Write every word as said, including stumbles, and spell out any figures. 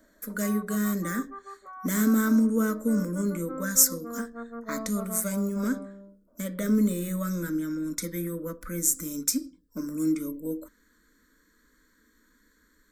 Fuga Uganda n'amaamulwako omulundi ogwasooka ate oluvannyuma n'addamu ne yeewaŋŋamya mu ntebe y'obwa pulezidenti omulundi ogwoku